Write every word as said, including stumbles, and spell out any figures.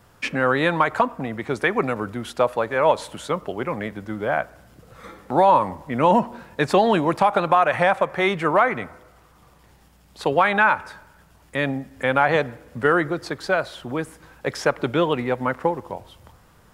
in my company because they would never do stuff like that. Oh, it's too simple. We don't need to do that. Wrong, you know? It's only, we're talking about a half a page of writing. So why not? And, and I had very good success with acceptability of my protocols.